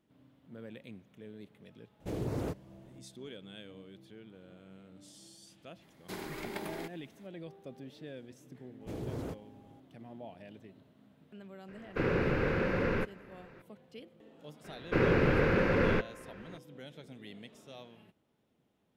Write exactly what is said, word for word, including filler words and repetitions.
med veldig enkle virkemidler. Historien er jo utrolig sterk da. Jeg likte veldig godt at du ikke visste hvor og hvem han var hele tiden. Hvordan det hele tid og fortid. Og særlig sammen, altså det ble en slags remix av